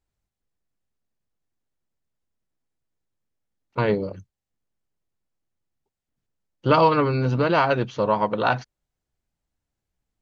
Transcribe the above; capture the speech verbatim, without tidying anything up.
ايوه. لا، انا بالنسبه لي عادي بصراحه، بالعكس.